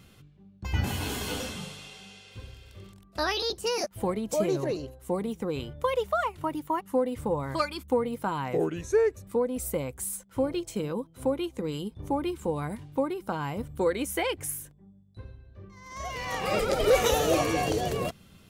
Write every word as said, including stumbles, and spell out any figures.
Forty-two. Forty-two. Forty-three. Forty-three. Forty-four. Forty-four. Forty-four. Forty. Forty-five. Forty-six. Forty-six. Forty-two. Forty-three. Forty-four. Forty-five. Forty-six.